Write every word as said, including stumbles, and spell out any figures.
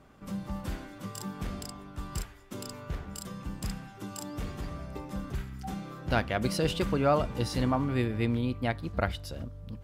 Tak, já bych se ještě podíval, jestli nemáme vy, vyměnit nějaký pražce.